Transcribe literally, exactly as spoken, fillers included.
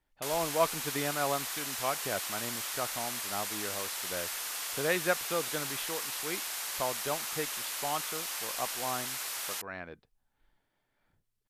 Hello and welcome to the M L M Student Podcast. My name is Chuck Holmes and I'll be your host today. Today's episode is going to be short and sweet, called Don't Take Your Sponsor or Upline for Granted.